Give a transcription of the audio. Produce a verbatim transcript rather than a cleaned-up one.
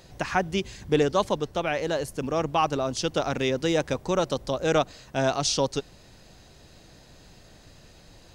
تحدي، بالإضافة بالطبع إلى استمرار بعض الأنشطة الرياضية ككرة الطائرة الشاطئة.